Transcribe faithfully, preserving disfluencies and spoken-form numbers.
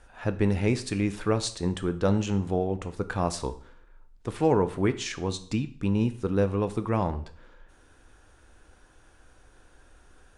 had been hastily thrust into a dungeon vault of the castle, the floor of which was deep beneath the level of the ground.